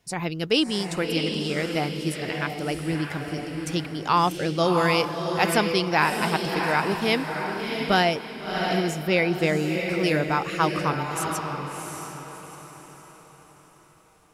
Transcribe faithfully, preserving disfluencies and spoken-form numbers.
start having a baby towards the end of the year, then he's going to have to like really completely take me off or lower it. That's something that I have to figure out with him. But it was very, very clear about how common this is.